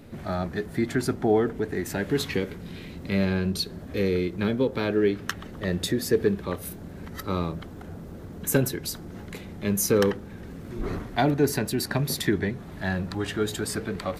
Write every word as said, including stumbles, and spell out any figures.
Um, it features a board with a Cypress chip and a nine volt battery and two sip and puff uh, sensors. And so out of those sensors comes tubing, and which goes to a sip and puff